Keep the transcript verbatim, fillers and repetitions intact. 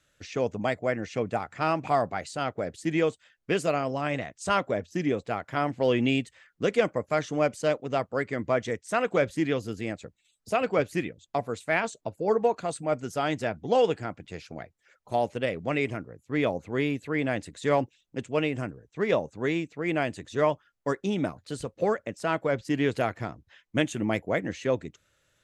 show at the Mike Wagner Show dot com, powered by Sonic Web Studios. Visit online at Sonic Web Studios dot com for all your needs. Looking at a professional website without breaking your budget, Sonic Web Studios is the answer. Sonic Web Studios offers fast, affordable custom web designs that blow the competition away. Call today, one eight hundred, three oh three, three nine six zero. It's one eight hundred, three oh three, three nine six zero, or email to support at Sonic Web Studios dot com. Mention the Mike Wagner Show. Get